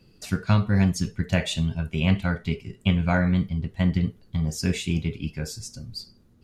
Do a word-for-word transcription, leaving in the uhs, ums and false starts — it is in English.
for comprehensive protection of the Antarctic environment, independent and associated ecosystems.